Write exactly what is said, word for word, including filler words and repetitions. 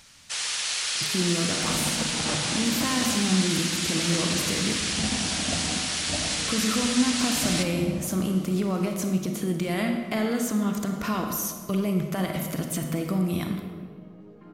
Inlåda pass. Ungefär som om du gick till en yogastudio. Positionerna passar dig som inte yogat så mycket tidigare eller som har haft en paus och längtar efter att sätta igång igen.